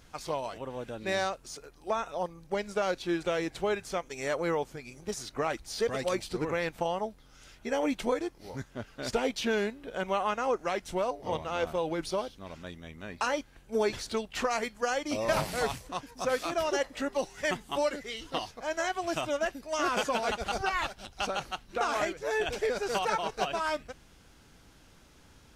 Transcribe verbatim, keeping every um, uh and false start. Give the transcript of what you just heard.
Side. What have I done now? now? On Wednesday or Tuesday, you tweeted something out. We were all thinking, this is great. Seven Breaking weeks to the grand final. You know what he tweeted? What? Stay tuned. And well, I know it rates well oh, on no. A F L website. It's not a me, me, me. Eight weeks till trade radio. Oh. So get on that Triple M footy oh. and have a listen to that glass-eyed crap. So, no, he, he's a stuff at the moment.